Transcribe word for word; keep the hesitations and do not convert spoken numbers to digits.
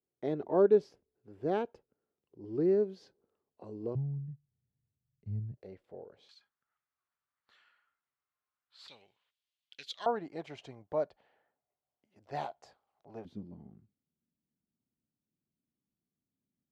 an artist that lives alone in a forest. So, it's already interesting, but that lives alone.